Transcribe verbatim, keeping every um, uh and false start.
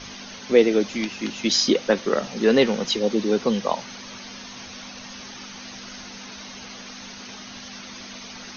为这个剧去去写的歌，我觉得那种的契合度就会更高。